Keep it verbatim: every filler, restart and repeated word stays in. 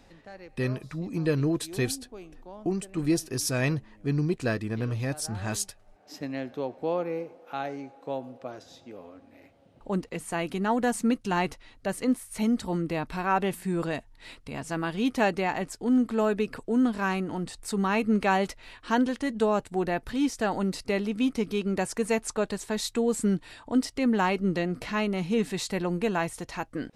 den du in der Not triffst, und du wirst es sein, wenn du Mitleid in deinem Herzen hast. Und es sei genau das Mitleid, das ins Zentrum der Parabel führe. Der Samariter, der als ungläubig, unrein und zu meiden galt, handelte dort, wo der Priester und der Levite gegen das Gesetz Gottes verstoßen und dem Leidenden keine Hilfestellung geleistet hatten.